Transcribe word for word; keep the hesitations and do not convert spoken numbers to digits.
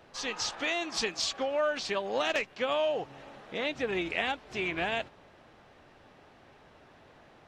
And spins and scores. He'll let it go into the empty net.